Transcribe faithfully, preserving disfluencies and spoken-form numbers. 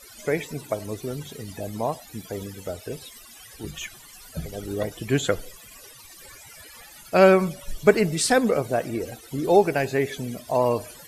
demonstrations by Muslims in Denmark complaining about this, which they have every right to do so. Um, but in December of that year, the Organization of